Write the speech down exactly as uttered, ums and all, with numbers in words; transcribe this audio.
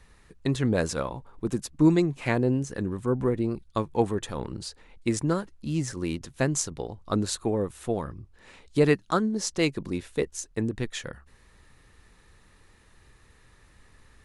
intermezzo, with its booming cannons and reverberating of overtones, is not easily defensible on the score of form, yet it unmistakably fits in the picture.